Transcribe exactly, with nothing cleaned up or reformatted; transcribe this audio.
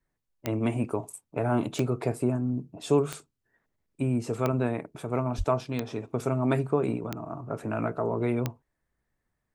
en México. Eran chicos que hacían surf y se fueron de, se fueron a los Estados Unidos y después fueron a México y bueno, al final acabó aquello